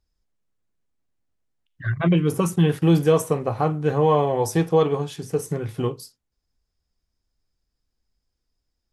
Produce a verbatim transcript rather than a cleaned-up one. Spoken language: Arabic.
يعني انا مش بستثمر الفلوس دي اصلا، ده حد هو وسيط هو اللي بيخش يستثمر الفلوس.